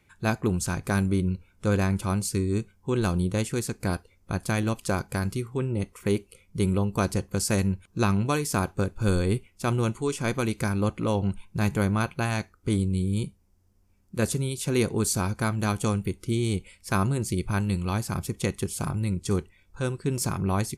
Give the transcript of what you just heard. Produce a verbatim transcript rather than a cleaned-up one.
และกลุ่มสายการบินโดยแรงช้อนซื้อหุ้นเหล่านี้ได้ช่วยสกัดปัจจัยลบจากการที่หุ้น Netflix ดิ่งลงกว่า เจ็ดเปอร์เซ็นต์ หลังบริษัทเปิดเผยจำนวนผู้ใช้บริการลดลงในไตรมาสแรกปีนี้ดัชนีเฉลี่ยอุตสาหกรรมดาวโจนส์ปิดที่ สามหมื่นสี่พันหนึ่งร้อยสามสิบเจ็ดจุดสามหนึ่ง จุดเพิ่มขึ้นสามร้อยสิบ